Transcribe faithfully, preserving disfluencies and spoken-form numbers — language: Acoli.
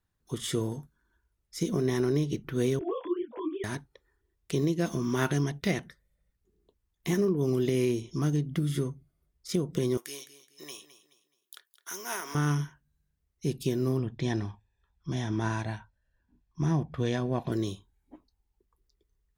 oco ci oneno ni gitweyo yat keni ka omake matek. En olwongo lee magi ducu ci openyogi ni anga ma i kinu lutino me amara ma otweya woko ni?